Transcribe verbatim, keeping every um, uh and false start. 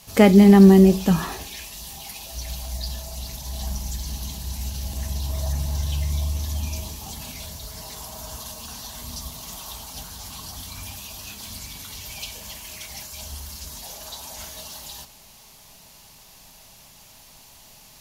Kad na naman ito.